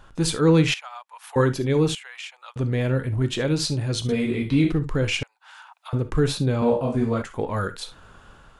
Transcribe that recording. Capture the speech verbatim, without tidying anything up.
This early shop affords an illustration of the manner in which Edison has made a deep impression on the personnel of the electrical arts.